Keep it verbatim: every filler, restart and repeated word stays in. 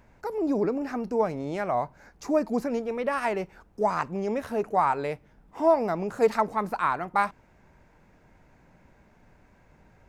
ก็มึงอยู่แล้วมึงทำตัวอย่างนี้เหรอช่วยกูสักนิดยังไม่ได้เลยกวาดมึงยังไม่เคยกวาดเลยห้องอ่ะมึงเคยทำความสะอาดบ้างปะ